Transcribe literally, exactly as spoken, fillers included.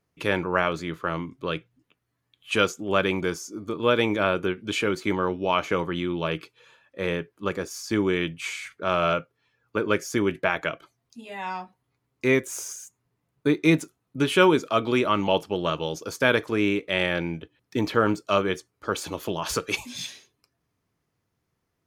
can rouse you from like just letting this letting uh the, the show's humor wash over you like a like a sewage uh like sewage backup. Yeah, it's it's the show is ugly on multiple levels, aesthetically and in terms of its personal philosophy.